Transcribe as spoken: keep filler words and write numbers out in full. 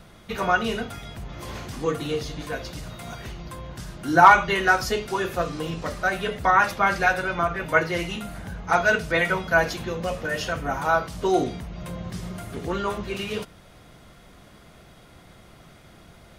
कमानी है ना, वो डीएचडी कराची की तरफ। लाख डेढ़ लाख से कोई फर्क नहीं पड़ता, ये पांच पांच लाख रुपए मार्केट बढ़ जाएगी अगर बैंक ऑफ कराची के ऊपर प्रेशर रहा तो, तो उन लोगों के लिए